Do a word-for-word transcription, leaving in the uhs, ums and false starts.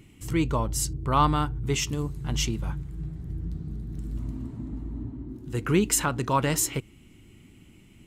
three gods, Brahma, Vishnu, and Shiva. The Greeks had the goddess